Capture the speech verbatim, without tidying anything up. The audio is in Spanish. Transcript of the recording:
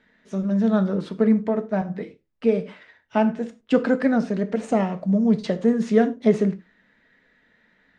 Estás mencionando algo súper importante que antes yo creo que no se le prestaba como mucha atención, es el